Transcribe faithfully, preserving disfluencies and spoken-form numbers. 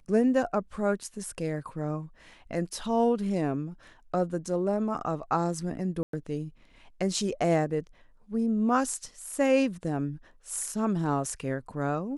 Glinda approached the Scarecrow and told him of the dilemma of Ozma and Dorothy, and she added, "We must save them somehow, Scarecrow."